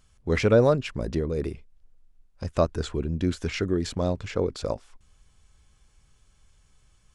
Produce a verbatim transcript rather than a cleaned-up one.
"Where should I lunch, my dear lady?" I thought this would induce the sugary smile to show itself.